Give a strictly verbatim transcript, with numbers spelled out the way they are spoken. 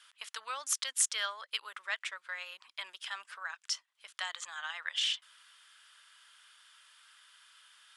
If the world stood still, it would retrograde and become corrupt, if that is not Irish.